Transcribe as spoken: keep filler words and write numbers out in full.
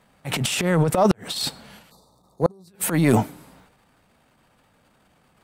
I could share with others. What is it for you?